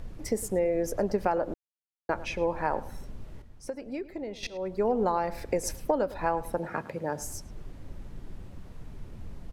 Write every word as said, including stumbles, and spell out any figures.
to snooze and develop natural health, so that you can ensure your life is full of health and happiness.